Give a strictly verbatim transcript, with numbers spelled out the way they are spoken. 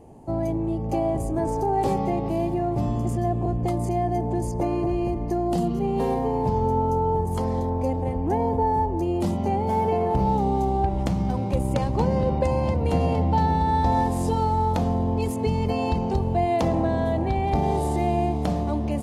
En mí que es más fuerte que yo, es la potencia de tu espíritu, mi Dios, que renueva mi interior. Aunque sea golpe mi paso, mi espíritu permanece, aunque